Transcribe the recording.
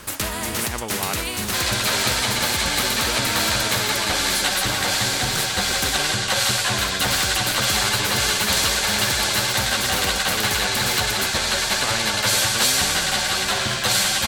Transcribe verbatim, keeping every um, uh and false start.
I have a lot of...